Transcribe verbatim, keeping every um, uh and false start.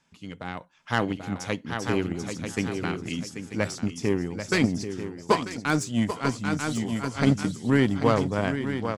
thinking about how we can take materials and think about these less material things. But as you've as you've painted really well there,